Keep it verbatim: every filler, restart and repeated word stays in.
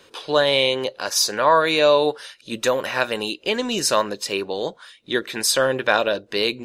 playing a scenario, you don't have any enemies on the table, you're concerned about a big